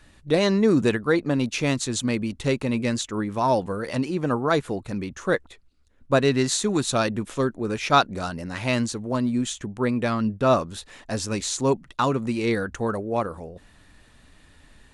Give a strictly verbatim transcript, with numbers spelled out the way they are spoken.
Dan knew that a great many chances may be taken against a revolver, and even a rifle can be tricked. But it is suicide to flirt with a shotgun in the hands of one used to bring down doves as they sloped out of the air toward a waterhole.